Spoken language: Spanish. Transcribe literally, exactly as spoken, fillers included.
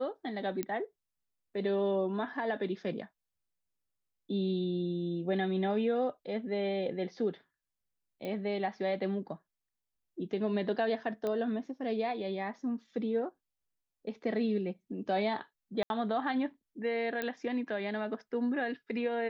en la capital, pero más a la periferia. Y bueno, mi novio es de, del sur, es de la ciudad de Temuco. Y tengo, me toca viajar todos los meses para allá y allá hace un frío, es terrible. Todavía llevamos dos años de relación y todavía no me acostumbro al frío de,